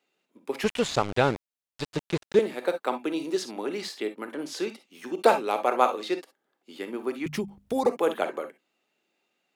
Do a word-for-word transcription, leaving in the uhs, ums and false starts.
بہٕ چھُس نہٕ سمجھان زِ ژٕ کِتھ کٔنۍ ہٮ۪ککھ کمپنی ہٕنٛدِس مٲلی سٹیٹمنٹن سۭتۍ یوٗتاہ لاپرواہ ٲسِتھ ییٚمہِ ؤرۍ یہِ چھُ پوٗرٕ پٲٹھۍ گڑبڑ۔